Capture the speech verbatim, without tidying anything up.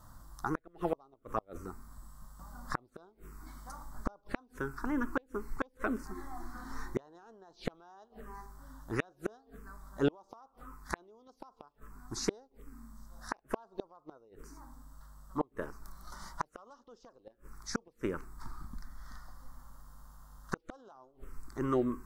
عندك كم محافظة عندك قطاع غزة؟ خمسة؟ طيب خمسة، خلينا كويس كويس خمسة. يعني عندنا الشمال غزة، الوسط خان يونس، رفح، مش هيك؟ five governorates. ممتاز. هسا لاحظوا شغلة، شو بصير؟ تطلعوا انه